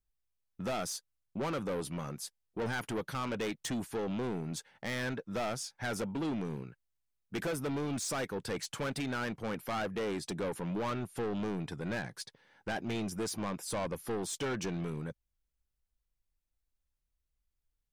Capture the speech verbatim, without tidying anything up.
Thus, one of those months will have to accommodate two full moons and, thus, has a blue moon. Because the moon's cycle takes twenty-nine point five days to go from one full moon to the next, that means this month saw the full sturgeon moon